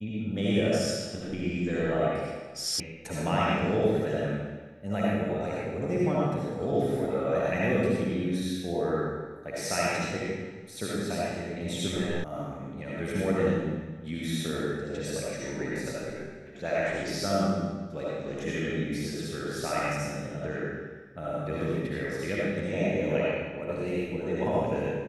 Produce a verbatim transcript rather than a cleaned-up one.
He made us to be their like to mine gold for them, and like, well, like what do they want the gold for though? And I know it can be used for like scientific, certain scientific instrument. Um, you know, there's more than use for just like jewelry and stuff. There's actually some like legitimate uses for science and other uh, building materials. Do you have any idea like what do they what do they want with it?